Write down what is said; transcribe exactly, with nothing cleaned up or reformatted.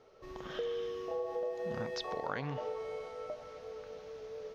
That's boring.